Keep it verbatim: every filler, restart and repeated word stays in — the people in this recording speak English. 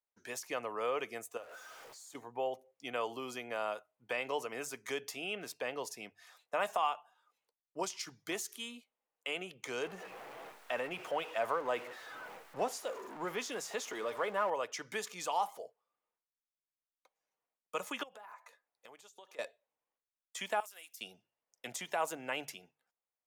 Trubisky on the road against the Super Bowl, you know, losing uh, Bengals. I mean, this is a good team, this Bengals team. Then I thought, was Trubisky any good at any point ever? Like, what's the revisionist history? Like right now we're like, Trubisky's awful. But if we go back and we just look at two thousand eighteen and two thousand nineteen,